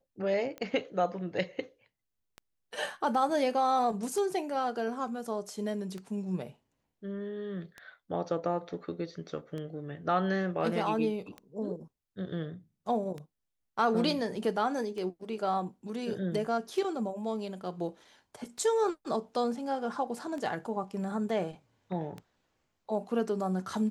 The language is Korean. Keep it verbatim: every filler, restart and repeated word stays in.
왜? 나던데. 아, 나는 얘가 무슨 생각을 하면서 지냈는지 궁금해. 음, 맞아. 나도 그게 진짜 궁금해. 나는 이게 만약에 이게, 아니, 응? 어, 응, 응. 어. 어. 아, 난, 우리는, 이게 나는 이게 우리가, 응, 우리, 응. 내가 키우는 멍멍이니까 뭐, 대충은 어떤 생각을 하고 사는지 알 것 같기는 한데, 어. 어, 그래도 나는